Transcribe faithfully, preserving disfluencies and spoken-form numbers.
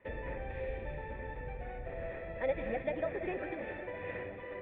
あなたに安らぎが訪れることを